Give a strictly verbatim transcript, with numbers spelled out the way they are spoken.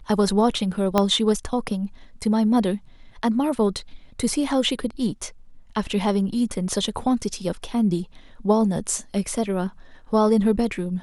I was watching her while she was talking to my mother and marveled to see how she could eat, after having eaten such a quantity of candy, walnuts, et cetera, while in her bedroom.